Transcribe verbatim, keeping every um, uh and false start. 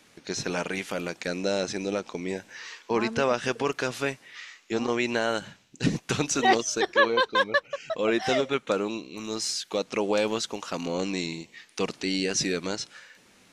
que se la rifa, la que anda haciendo la comida. Ah, Ahorita mira. bajé por café, yo no vi nada, entonces no sé qué voy a comer. Ahorita me preparé un- unos cuatro huevos con jamón y tortillas y demás.